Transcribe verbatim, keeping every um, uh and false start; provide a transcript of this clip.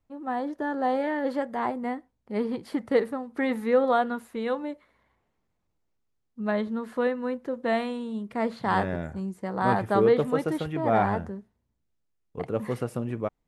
E mais da Leia Jedi, né? Que a gente teve um preview lá no filme, mas não foi muito bem encaixado, É. assim, sei Não, lá, que foi talvez outra muito forçação de barra. esperado. Outra forçação de barra.